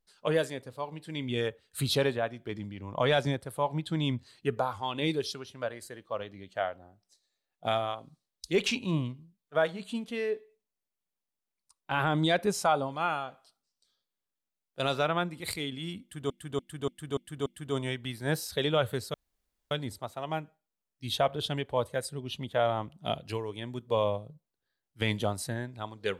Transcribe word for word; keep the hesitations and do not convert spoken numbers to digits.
آیا از این اتفاق میتونیم یه فیچر جدید بدیم بیرون؟ آیا از این اتفاق میتونیم یه بهانه‌ای داشته باشیم برای یه سری کارهای دیگه کردن؟ یکی این و یکی این که اهمیت سلامت به نظر من دیگه خیلی تو دو تو دو تو دو تو دو تو, دو تو دنیای بیزنس خیلی لایف استایل نیست. مثلا من دیشب داشتم یه پادکست رو گوش میکردم، جو روگن بود با وین جانسن، همون